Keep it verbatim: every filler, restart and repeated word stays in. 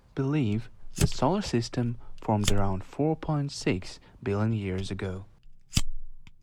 believe the solar system formed around four point six billion years ago.